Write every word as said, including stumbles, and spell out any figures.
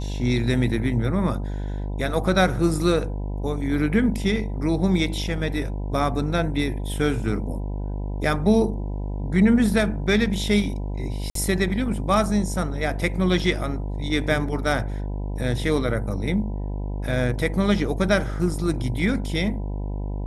şiirde midir bilmiyorum ama yani o kadar hızlı o yürüdüm ki ruhum yetişemedi babından bir sözdür bu. Yani bu günümüzde böyle bir şey hissedebiliyor musun? Bazı insanlar ya teknolojiyi ben burada şey olarak alayım. Teknoloji o kadar hızlı gidiyor ki